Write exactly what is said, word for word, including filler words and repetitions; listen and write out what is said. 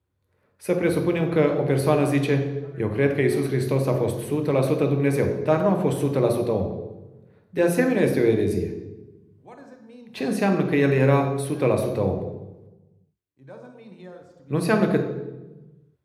Să presupunem că o persoană zice: eu cred că Iisus Hristos a fost o sută la sută Dumnezeu, dar nu a fost o sută la sută om. De asemenea, este o erezie. Ce înseamnă că El era o sută la sută om? Nu înseamnă că